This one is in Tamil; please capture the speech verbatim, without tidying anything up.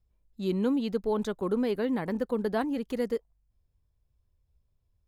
இன்னும் இது போன்ற கொடுமைகள் நடந்து கொண்டுதான் இருக்கிறது.